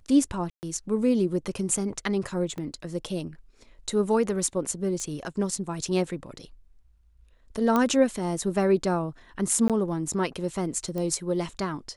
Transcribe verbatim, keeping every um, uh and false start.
These parties were really with the consent and encouragement of the king, to avoid the responsibility of not inviting everybody. The larger affairs were very dull, and smaller ones might give offence to those who were left out.